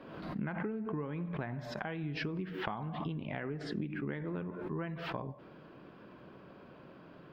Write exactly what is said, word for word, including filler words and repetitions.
Naturally growing plants are usually found in areas with regular rainfall.